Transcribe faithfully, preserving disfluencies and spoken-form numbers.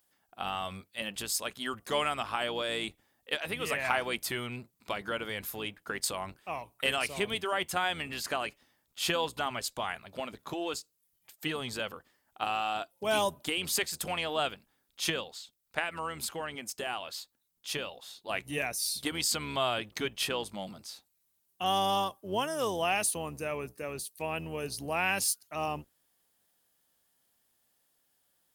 Um, and it just, like, you're going on the highway. I think it was, yeah. like, Highway Tune by Greta Van Fleet. Great song. Oh, great And, like, song. hit me at the right time and just got, like, chills down my spine. Like, one of the coolest feelings ever. Uh, well, Game six of twenty eleven, chills. Pat Maroon scoring against Dallas, chills. Like, yes. Give me some uh, good chills moments. Uh, one of the last ones that was that was fun was last um